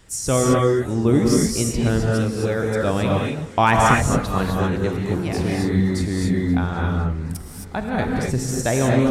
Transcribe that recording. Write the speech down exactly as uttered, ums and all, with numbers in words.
so, so loose in terms of where it's going. I sometimes find it difficult yeah. to, to um, I don't know, just to stay on